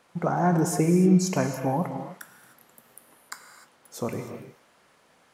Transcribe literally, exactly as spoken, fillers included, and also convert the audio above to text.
to add the same style for sorry